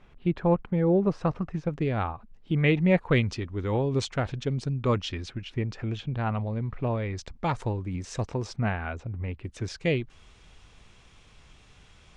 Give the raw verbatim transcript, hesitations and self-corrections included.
He taught me all the subtleties of the art. He made me acquainted with all the stratagems and dodges which the intelligent animal employs to baffle these subtle snares and make its escape.